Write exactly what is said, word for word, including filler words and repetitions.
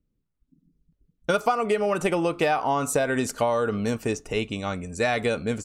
And the final game I want to take a look at on Saturday's card, Memphis taking on Gonzaga. Memphis